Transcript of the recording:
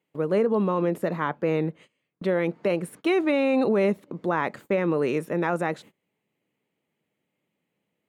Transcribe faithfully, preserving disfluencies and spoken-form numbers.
relatable moments that happen during Thanksgiving with Black families. And that was actually